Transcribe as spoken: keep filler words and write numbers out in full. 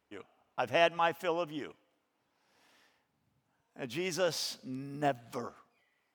you. I've had my fill of you. And Jesus never